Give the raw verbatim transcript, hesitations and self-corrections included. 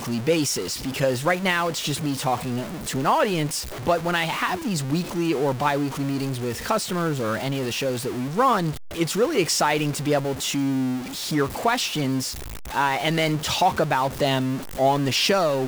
basis, because right now it's just me talking to an audience. But when I have these weekly or bi-weekly meetings with customers or any of the shows that we run, it's really exciting to be able to hear questions uh, and then talk about them on the show